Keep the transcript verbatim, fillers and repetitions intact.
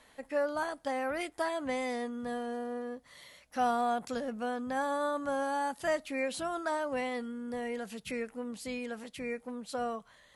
Que la terre est amène, quand le bonhomme a fait tuer son awen, il a fait tuer comme ci, il a fait tuer comme ça.